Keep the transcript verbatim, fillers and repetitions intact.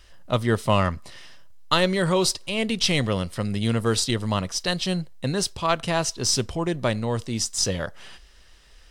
of your farm. I am your host, Andy Chamberlain from the University of Vermont Extension, and this podcast is supported by Northeast S A R E.